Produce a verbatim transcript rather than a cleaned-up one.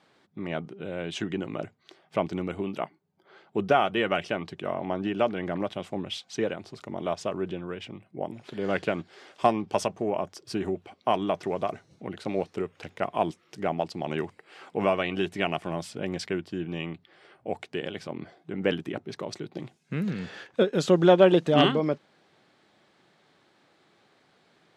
med eh, tjugo nummer fram till nummer hundra. Och där, det är verkligen, tycker jag, om man gillade den gamla Transformers-serien så ska man läsa Regeneration ett. Så det är verkligen, han passar på att sy ihop alla trådar och liksom återupptäcka allt gammalt som han har gjort. Och väva in lite grann från hans engelska utgivning. Och det är liksom, det är en väldigt episk avslutning. Mm. Jag står och bläddrar lite i mm. albumet.